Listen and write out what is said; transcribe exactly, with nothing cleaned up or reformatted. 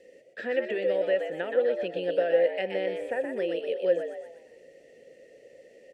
kind of doing all this and not really thinking about it, and then suddenly it was